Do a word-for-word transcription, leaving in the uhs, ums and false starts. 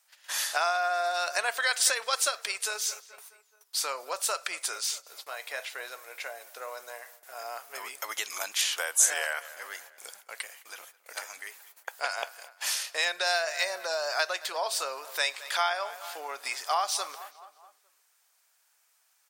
Uh, and I forgot to say, what's up, pizzas? So, what's up, pizzas? That's my catchphrase I'm going to try and throw in there. Uh, maybe. Are we, are we getting lunch? That's, uh, yeah. Are we okay. a little okay. hungry? Uh-uh. And, uh, and uh, I'd like to also thank Kyle for the awesome